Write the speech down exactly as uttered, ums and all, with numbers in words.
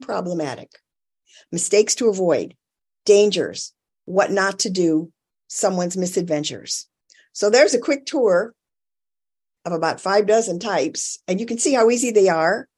problematic. Mistakes to avoid, dangers, what not to do, someone's misadventures. So there's a quick tour of about five dozen types, and you can see how easy they are